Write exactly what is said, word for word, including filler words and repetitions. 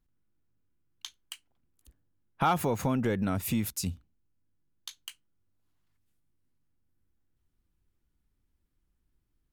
Half of hundred na fifty.